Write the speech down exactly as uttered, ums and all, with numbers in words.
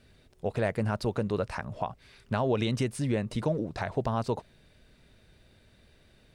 我可以来跟他做更多的谈话，然后我连接资源，提供舞台或帮他做